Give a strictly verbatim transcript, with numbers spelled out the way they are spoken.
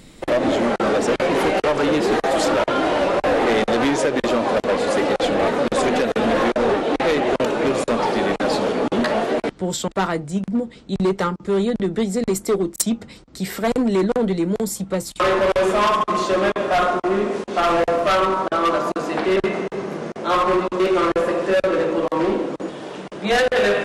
Il faut travailler sur tout cela. Et le ministère des gens travaille sur ces questions-là. Le soutien de l'Union et d'autres entités des Nations Unies. Pour son paradigme, il est impérieux de briser les stéréotypes qui freinent l'élan de l'émancipation. Reconnaissance du chemin parcouru par les femmes dans la société, en politique dans le secteur de l'économie, bien que les